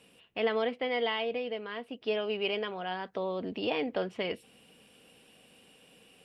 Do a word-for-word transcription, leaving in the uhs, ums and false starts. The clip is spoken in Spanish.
El amor está en el aire y demás, y quiero vivir enamorada todo el día, entonces